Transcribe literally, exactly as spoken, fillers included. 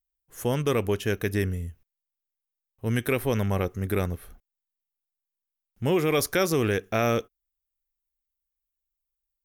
Фонда Рабочей Академии. У микрофона Марат Мигранов. Мы уже рассказывали о